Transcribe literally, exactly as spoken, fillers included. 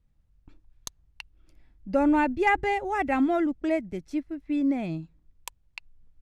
Dɔnɔa bia be woaɖe mɔlu kple detsi ƒiƒi nɛ.